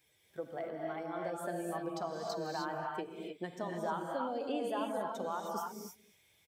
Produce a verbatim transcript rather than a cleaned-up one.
problemima i onda sam im obećala da ćemo raditi na tom zakonu i zapravo ću